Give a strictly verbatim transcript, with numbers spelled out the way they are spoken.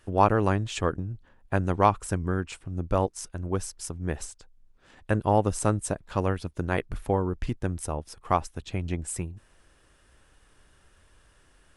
water lines shorten, and the rocks emerge from the belts and wisps of mist, and all the sunset colors of the night before repeat themselves across the changing scene.